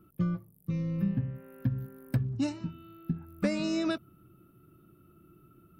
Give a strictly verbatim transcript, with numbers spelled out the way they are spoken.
Yeah, baby.